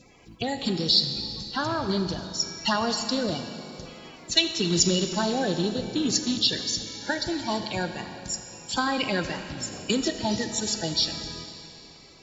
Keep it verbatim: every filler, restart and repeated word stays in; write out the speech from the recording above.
Air condition, power windows, power steering. Safety was made a priority with these features: curtain head airbags, side airbags, independent suspension,